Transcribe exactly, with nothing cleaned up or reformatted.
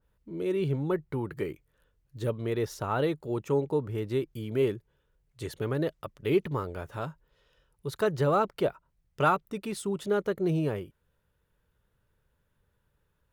मेरी हिम्मत टूट गई जब मेरे सारे कोचों को भेजे ईमेल, जिसमें मैंने अपडेट माँगा था, उसका जवाब क्या प्राप्ति की सूचना तक नहीं आई।